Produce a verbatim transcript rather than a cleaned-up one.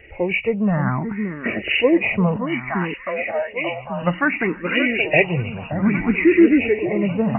Posted now. Food smoke. The first thing, what you do this in advance.